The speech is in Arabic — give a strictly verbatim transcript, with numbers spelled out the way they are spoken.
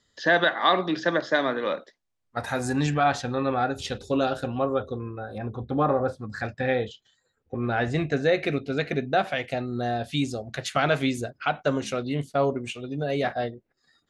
سابع عرض لسابع سما دلوقتي. ما تحزنيش بقى عشان انا ما عرفتش ادخلها اخر مره، كنا يعني كنت بره بس ما دخلتهاش. كنا عايزين تذاكر، والتذاكر الدفع كان فيزا وما كانش معانا فيزا، حتى مش راضيين فوري، مش راضيين اي حاجه.